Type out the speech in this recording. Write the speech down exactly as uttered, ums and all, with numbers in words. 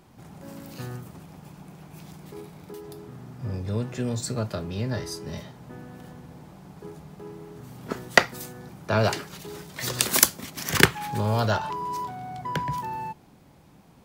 幼虫の姿は見えないですね。ダメだ、このままだ。